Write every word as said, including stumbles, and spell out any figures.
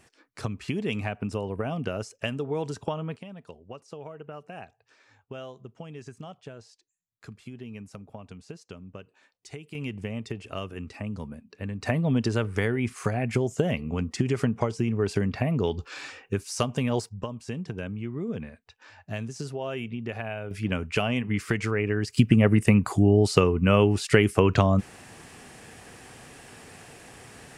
computing happens all around us, and the world is quantum mechanical. What's so hard about that? Well, the point is, it's not just computing in some quantum system, but taking advantage of entanglement. And entanglement is a very fragile thing. When two different parts of the universe are entangled, if something else bumps into them, you ruin it. And this is why you need to have, you know, giant refrigerators keeping everything cool, so no stray photons.